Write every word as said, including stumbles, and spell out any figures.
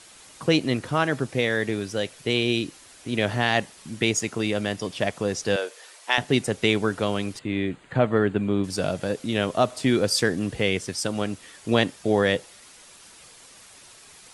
Clayton and Connor prepared, it was like they, you know, had basically a mental checklist of athletes that they were going to cover the moves of, uh, you know, up to a certain pace. If someone went for it,